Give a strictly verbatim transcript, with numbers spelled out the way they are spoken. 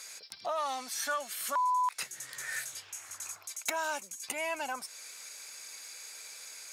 Oh, I'm so f***ed. God damn it, I'm